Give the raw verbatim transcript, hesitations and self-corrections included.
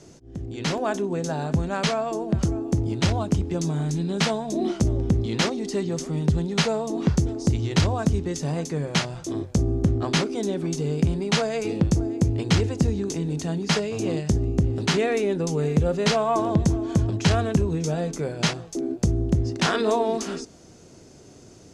You know I do it live when I roll. You know I keep your mind in the zone. You know you tell your friends when you go. See, you know I keep it tight, girl. Uh, I'm working every day anyway, and give it to you anytime you say yeah. I'm carrying the weight of it all. I'm trying to do it right, girl. See, I know.